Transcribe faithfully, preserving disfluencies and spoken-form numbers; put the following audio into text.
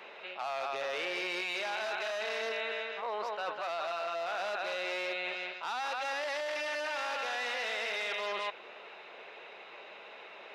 आ गए आ गए मुस्तफा आ गए आ गए आ गए